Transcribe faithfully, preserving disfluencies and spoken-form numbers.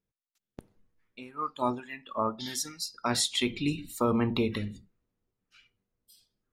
Aerotolerant organisms are strictly fermentative.